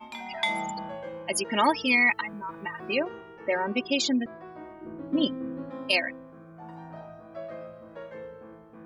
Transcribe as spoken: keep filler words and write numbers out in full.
As you can all hear, I'm not Matthew. They're on vacation with me, Erin.